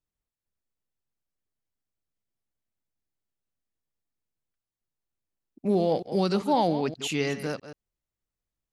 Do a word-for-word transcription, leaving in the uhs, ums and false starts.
我我的话，我觉得